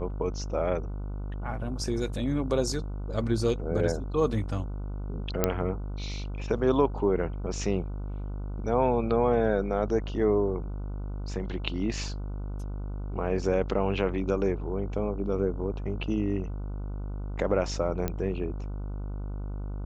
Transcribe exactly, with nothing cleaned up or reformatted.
Foi para outro estado. Caramba, vocês já têm no Brasil, abriu o Brasil É, todo, então. aham. Isso é meio loucura. Assim, não, não é nada que eu sempre quis, mas é pra onde a vida levou, então a vida levou, tem que, que abraçar, né? Não tem jeito.